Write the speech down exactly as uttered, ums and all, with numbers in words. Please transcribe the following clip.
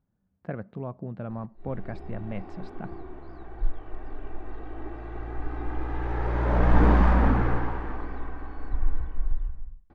Tervetuloa kuuntelemaan podcastia metsästä.